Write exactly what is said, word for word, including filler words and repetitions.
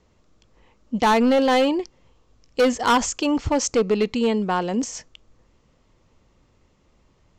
Diagonal line is asking for stability and balance.